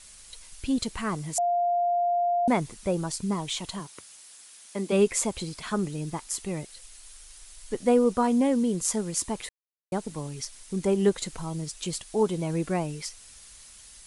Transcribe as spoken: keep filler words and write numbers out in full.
Peter Pan has meant that they must now shut up, and they accepted it humbly in that spirit. But they were by no means so respectful of the other boys, whom they looked upon as just ordinary braves.